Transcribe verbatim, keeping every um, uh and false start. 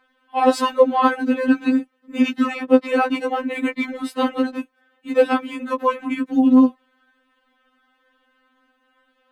அரசாங்கம் மாறினதுல இருந்து நீதித்துறையை பத்தி அதிகமா நெகட்டிவ் நியூஸ் தான் வருது. இதெல்லாம் எங்க போய் முடிய போகுதோ?